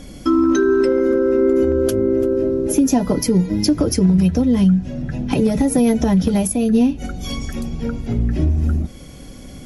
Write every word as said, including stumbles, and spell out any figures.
Xin chào cậu chủ, chúc cậu chủ một ngày tốt lành. Hãy nhớ thắt dây an toàn khi lái xe nhé.